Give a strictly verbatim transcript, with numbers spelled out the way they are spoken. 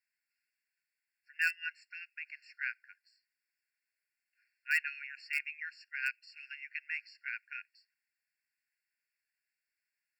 From now on, stop making scrap cups. I know you're saving your scraps so that you can make scrap cups.